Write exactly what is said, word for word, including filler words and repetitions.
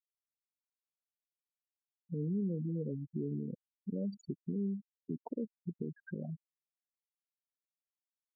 Они на день рождения. Я с детьми и Костя без класса.